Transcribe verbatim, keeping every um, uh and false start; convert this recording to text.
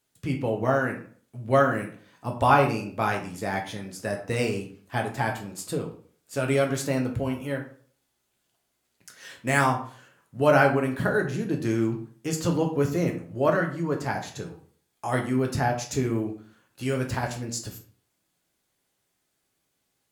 people weren't weren't abiding by these actions that they had attachments to. So do you understand the point here? Now, what I would encourage you to do is to look within. What are you attached to? Are you attached to, do you have attachments to